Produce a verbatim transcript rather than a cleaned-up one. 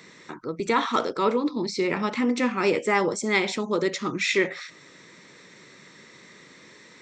两个比较好的高中同学，然后他们正好也在我现在生活的城市，